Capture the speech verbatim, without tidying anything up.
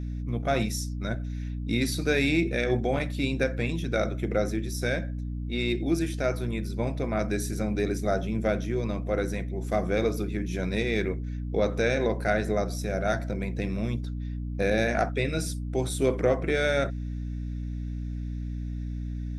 no país, né? E isso daí, é, o bom é que independe da, do que o Brasil disser, e os Estados Unidos vão tomar a decisão deles lá de invadir ou não, por exemplo, favelas do Rio de Janeiro, ou até locais lá do Ceará, que também tem muito, é, apenas por sua própria